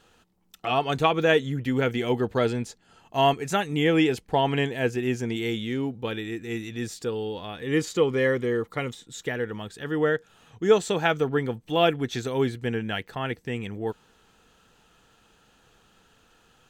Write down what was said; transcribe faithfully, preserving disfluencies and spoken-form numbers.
Um, on top of that, you do have the Ogre presence. Um, it's not nearly as prominent as it is in the A U, but it, it, it is still uh, it is still there. They're kind of scattered amongst everywhere. We also have the Ring of Blood, which has always been an iconic thing in War.